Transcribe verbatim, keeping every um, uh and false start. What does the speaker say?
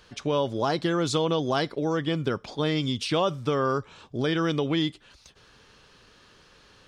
twelve, like Arizona, like Oregon, they're playing each other later in the week.